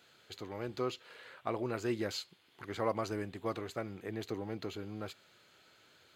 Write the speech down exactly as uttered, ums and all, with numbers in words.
estos momentos, algunas de ellas, porque se habla más de veinticuatro, que están en estos momentos en una